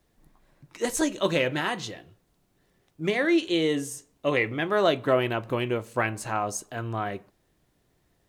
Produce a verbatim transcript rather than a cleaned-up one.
That's like, okay, imagine. Mary is, okay, remember like growing up, going to a friend's house and like